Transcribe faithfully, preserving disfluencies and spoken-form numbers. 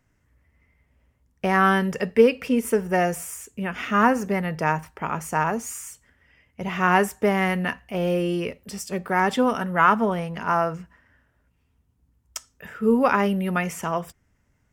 And a big piece of this, you know, has been a death process. It has been a just a gradual unraveling of who I knew myself